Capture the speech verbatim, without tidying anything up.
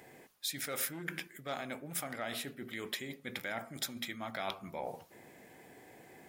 Sie verfügt über eine umfangreiche Bibliothek mit Werken zum Thema Gartenbau.